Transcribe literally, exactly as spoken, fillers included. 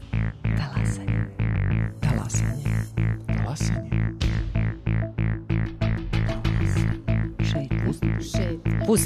Talásanie. Talásanie. Talásanie. Šeit. Šeit. Pust.